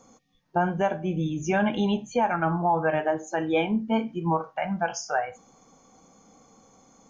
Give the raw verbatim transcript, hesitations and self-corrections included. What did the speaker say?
Panzer-Division iniziarono a muovere dal saliente di Mortain verso est.